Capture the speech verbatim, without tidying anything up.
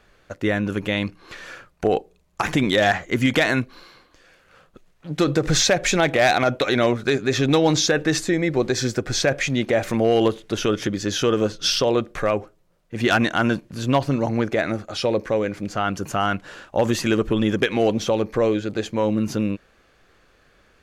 at the end of the game. But I think, yeah, if you're getting the, the perception I get, and I, you know, this is, no one said this to me, but this is the perception you get from all of the sort of tributes. Is sort of a solid pro. If you and, and there's nothing wrong with getting a, a solid pro in from time to time. Obviously, Liverpool need a bit more than solid pros at this moment, and